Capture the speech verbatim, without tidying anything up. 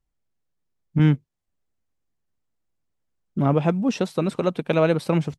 امم ما بحبوش يا اسطى، الناس كلها بتتكلم عليه بس انا ما